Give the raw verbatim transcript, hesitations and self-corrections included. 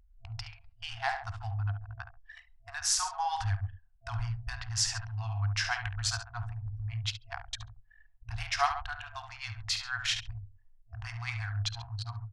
Indeed, he had the full benefit, and it so mauled him, though he bent his head low and tried to present nothing but the mangy cap to him, that he dropped under the lee of a tier of shipping, and they lay there until it was over.